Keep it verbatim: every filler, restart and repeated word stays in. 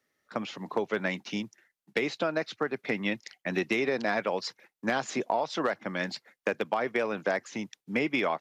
comes from COVID nineteen. Based on expert opinion and the data in adults, N A C I also recommends that the bivalent vaccine may be offered